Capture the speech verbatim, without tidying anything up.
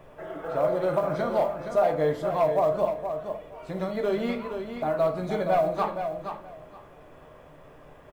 小乐队放上身后，再给十号帕尔克，形成一对一。但是到禁区里面，我们看。